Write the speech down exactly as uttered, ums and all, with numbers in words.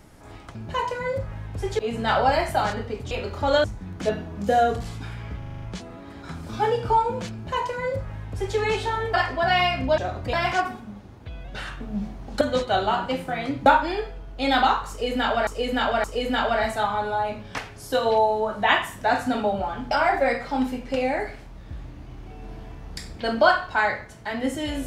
pattern situation is not what I saw in the picture. The colors, the the honeycomb pattern situation. But what I what okay, I have looked a lot different. Button in a box is not what is not what is not what I saw online. So that's that's number one. They are a very comfy pair. The butt part, and this is